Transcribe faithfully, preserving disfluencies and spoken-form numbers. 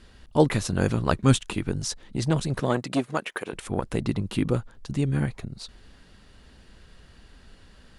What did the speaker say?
Old Casanova, like most Cubans, is not inclined to give much credit for what they did in Cuba to the Americans.